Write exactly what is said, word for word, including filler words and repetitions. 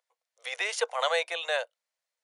വിദേശ പണമയക്കലിന്